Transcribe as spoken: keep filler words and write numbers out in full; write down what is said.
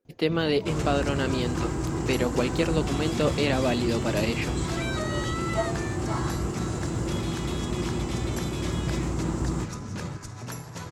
Sistema de empadronamiento, pero cualquier documento era válido para ellos.